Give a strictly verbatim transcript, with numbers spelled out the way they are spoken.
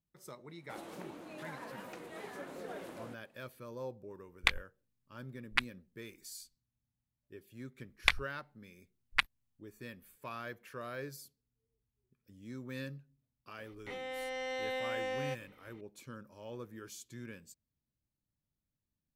What's up? What do you got? Come on, bring it to me. On that F L L board over there, I'm going to be in base. If you can trap me within five tries, you win, I lose. If I win, I will turn all of your students